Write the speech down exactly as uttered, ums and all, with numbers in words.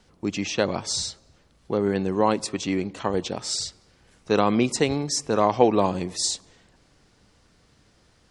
would you show us where we're in the right? Would you encourage us that our meetings, that our whole lives